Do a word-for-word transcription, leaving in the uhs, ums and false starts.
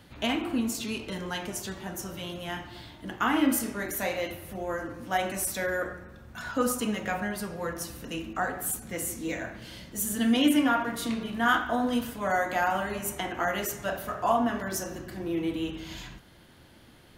and Queen Street in Lancaster, Pennsylvania. And I am super excited for Lancaster hosting the Governor's Awards for the Arts this year. This is an amazing opportunity not only for our galleries and artists, but for all members of the community.